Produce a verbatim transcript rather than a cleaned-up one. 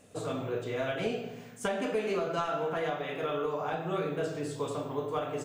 చేయాలని సంఖ్యపల్లి వద్ద నూట యాభై ఎకరాల్లో అగ్రో ఇండస్ట్రీస్ కోసం ప్రభుత్వానికి